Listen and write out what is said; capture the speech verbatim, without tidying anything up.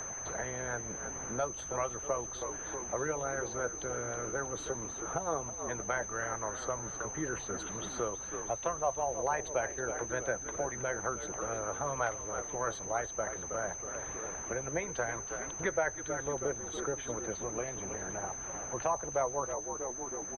and notes from other folks, I realized that uh, there was some hum in the background on some computer systems. So I turned off all the lights back here to prevent that forty megahertz uh, hum out of the fluorescent lights back in the back. But in the meantime, we'll get back to a little bit of description with this little engine here now. We're talking about working.